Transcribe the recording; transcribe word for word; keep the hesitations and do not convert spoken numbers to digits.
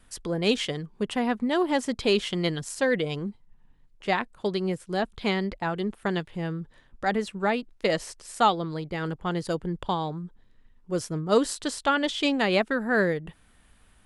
explanation, which I have no hesitation in asserting, Jack, holding his left hand out in front of him, brought his right fist solemnly down upon his open palm, was the most astonishing I ever heard.